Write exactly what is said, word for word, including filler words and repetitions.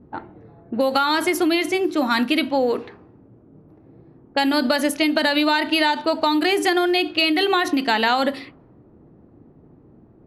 गोगांव से सुमेर सिंह चौहान की report. Kannauj bus stand पर रविवार की रात को कांग्रेस जनों ने कैंडल मार्च निकाला और